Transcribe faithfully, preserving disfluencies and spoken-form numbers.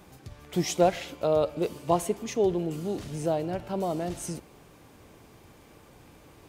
tuşlar e, ve bahsetmiş olduğumuz bu dizaynlar tamamen siz